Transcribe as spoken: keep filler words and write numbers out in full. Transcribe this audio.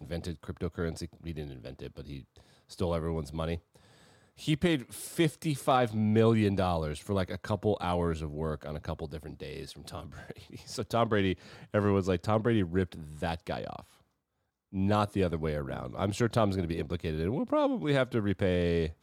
invented cryptocurrency. He didn't invent it, but he stole everyone's money. He paid fifty-five million dollars for like a couple hours of work on a couple different days from Tom Brady. So Tom Brady, everyone's like, Tom Brady ripped that guy off, not the other way around. I'm sure Tom's going to be implicated, and we'll probably have to repay